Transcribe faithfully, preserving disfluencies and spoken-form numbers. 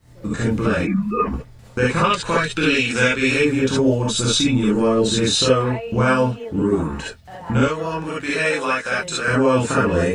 who can blame them? They can't quite believe their behavior towards the senior royals is so, well, rude. No one would behave like that to their royal family.